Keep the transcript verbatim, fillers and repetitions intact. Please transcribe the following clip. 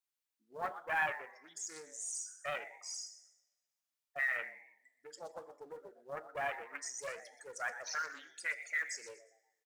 one guy that Reese's eggs, and this motherfucker delivered one bag of Reese's eggs because I apparently you can't cancel it